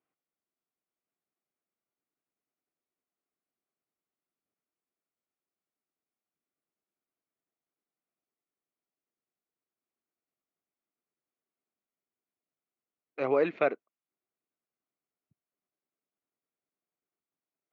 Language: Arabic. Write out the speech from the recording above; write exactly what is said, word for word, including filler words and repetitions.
هو إيه الفرق؟